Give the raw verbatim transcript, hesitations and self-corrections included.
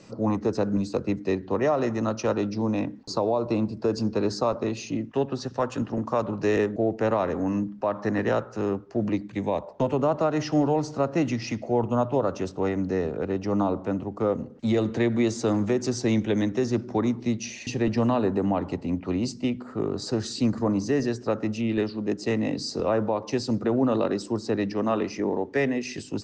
cu unități administrativ-teritoriale din acea regiune sau alte entități interesate și totul se face într-un cadru de cooperare, un parteneriat public-privat. Totodată are și un rol strategic și coordonator acest O M D regional, pentru că el trebuie să învețe să implementeze politici regionale de marketing turistic, să-și sincronizeze strategiile județene, să aibă acces împreună la resurse regionale și europene și